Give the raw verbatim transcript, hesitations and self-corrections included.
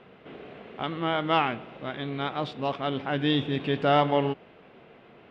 أما بعد، فإن أصدق الحديث كتاب الله